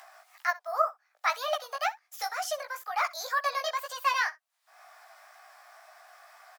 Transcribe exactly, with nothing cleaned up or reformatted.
అబ్బో, పదేళ్ల కిందట సుభాష్ చంద్రబోస్ కూడా ఈ హోటల్లోనే బస చేశారా?